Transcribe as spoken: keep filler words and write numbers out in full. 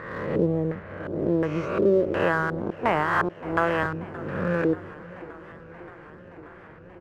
ingin lebih yang apa ya, hal yang